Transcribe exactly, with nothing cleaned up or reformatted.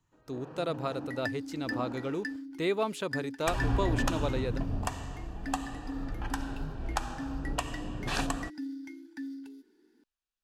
ಮತ್ತು ಉತ್ತರ ಭಾರತದ ಹೆಚ್ಚಿನ ಭಾಗಗಳು ತೇವಾಂಶಭರಿತ ಉಪ ಉಷ್ಣವಲಯದ